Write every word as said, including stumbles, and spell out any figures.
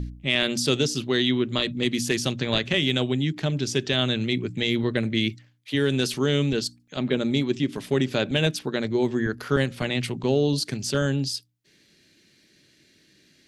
And so this is where you would might maybe say something like, hey, you know, when you come to sit down and meet with me, we're going to be here in this room. This I'm going to meet with you for forty-five minutes. We're going to go over your current financial goals, concerns.